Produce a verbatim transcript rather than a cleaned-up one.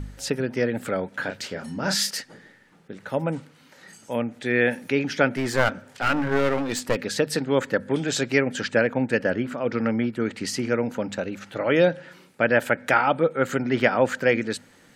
Sekretärin Frau Katja Mast. Willkommen. Und äh, Gegenstand dieser Anhörung ist der Gesetzentwurf der Bundesregierung zur Stärkung der Tarifautonomie durch die Sicherung von Tariftreue bei der Vergabe öffentlicher Aufträge des